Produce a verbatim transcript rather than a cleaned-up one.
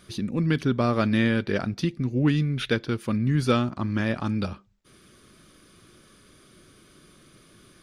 in unmittelbarer Nähe der antiken Ruinenstätte von Nysa am Mäander.